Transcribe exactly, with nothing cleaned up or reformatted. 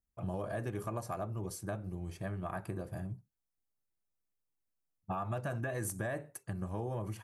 ما هو قادر يخلص على ابنه، بس ده ابنه مش هيعمل معاه كده، فاهم؟ عامة ده اثبات ان هو مفيش